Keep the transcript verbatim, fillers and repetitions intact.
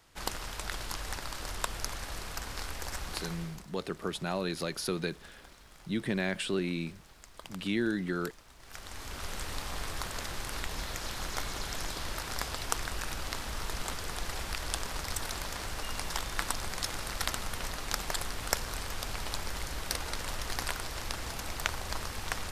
and what their personality is like, so that you can actually gear your